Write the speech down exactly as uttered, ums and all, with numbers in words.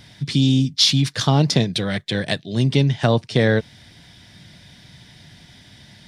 P Chief Content Director at Lincoln Healthcare.